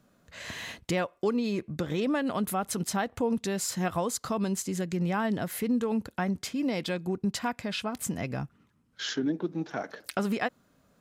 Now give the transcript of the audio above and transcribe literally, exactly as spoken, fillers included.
der Uni Bremen und war zum Zeitpunkt des Herauskommens dieser genialen Erfindung ein Teenager. Guten Tag, Herr Schwarzenegger. Schönen guten Tag. Also wie alt